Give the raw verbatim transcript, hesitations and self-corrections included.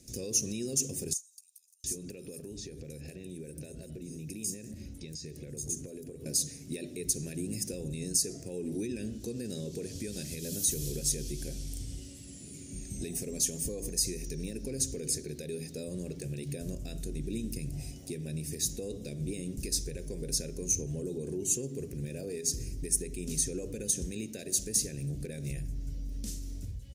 Estados Unidos ofreció un trato a Rusia para dejar en libertad a Brittney Griner, quien se declaró culpable por gas, y al exmarín estadounidense Paul Whelan, condenado por espionaje de la nación euroasiática. La información fue ofrecida este miércoles por el secretario de Estado norteamericano Antony Blinken, quien manifestó también que espera conversar con su homólogo ruso por primera vez desde que inició la operación militar especial en Ucrania.